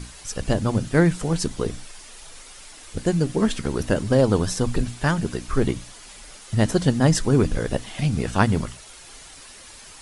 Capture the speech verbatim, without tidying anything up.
said Pet Moment very forcibly. But then the worst of it was that Layla was so confoundedly pretty, and had such a nice way with her that hang me if I knew what.